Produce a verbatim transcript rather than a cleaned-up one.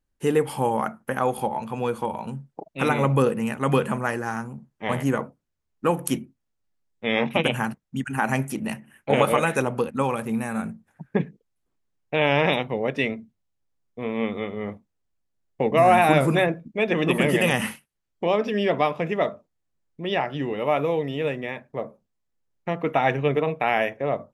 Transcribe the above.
เทเลพอร์ตไปเอาของขโมยของพลังระเบิอืมดอย่างเงี้ยระเบิดทำลายล้างบางทีแบอ่าบโรคจิตอ่มีปัญหาามีปัญหาทางจิตเนี่ยผเออเออมว่าเขาน่าจะระเบิดโลกเราทิ้งแน่นอนอ่าผมว่าจริงอืมอืมอืมอืมผมก็ว่าอืมคุณคุณน่าน่าจะเป็นอคุณคุณคิดยังไงย่างนั้นเหมือนกันเพราะว่ามันจะมีแบบบางคนที่แบบไม่อยากอยู่แล้วว่าโลกนี้อะไรเงี้ยแบบถ้ากูตายทุกคนก็ต้องตายก็แบบ